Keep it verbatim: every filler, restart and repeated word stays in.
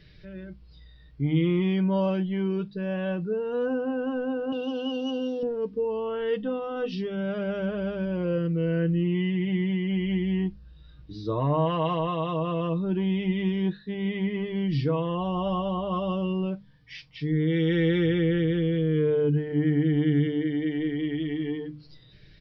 Įmonių tebe pojda žemeni, za hriechy žal štěrý.